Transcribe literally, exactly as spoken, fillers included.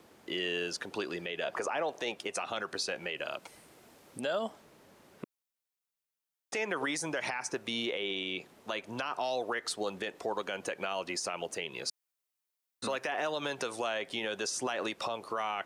is completely made up, because I don't think it's one hundred percent made up. No? I understand the reason there has to be a, like, not all Ricks will invent portal gun technology simultaneously. So, like, that element of, like, you know, this slightly punk rock